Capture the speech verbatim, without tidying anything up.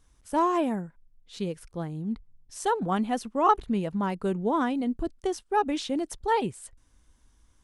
"Sire," she exclaimed, "someone has robbed me of my good wine and put this rubbish in its place."